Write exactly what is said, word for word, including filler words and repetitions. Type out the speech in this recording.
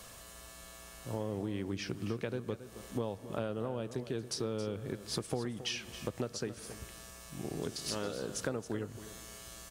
Oh, we, we should look at it, but, well, I don't know, I think it's, uh, it's a for each, but not safe. It's, uh, it's kind of weird.